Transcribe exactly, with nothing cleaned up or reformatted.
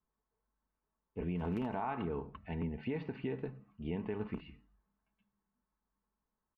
Der wie noch gjin radio en yn 'e fierste fjirte gjin telefyzje.